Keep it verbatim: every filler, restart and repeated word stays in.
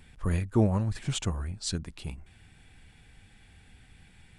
"Pray go on with your story," said the king.